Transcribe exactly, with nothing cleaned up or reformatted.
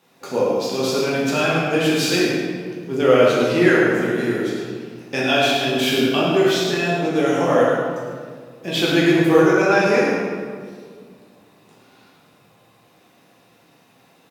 closed, closed at any time. They should see with their eyes, and hear with their ears, and, I should, and should understand with their heart, and should be converted, and I heal.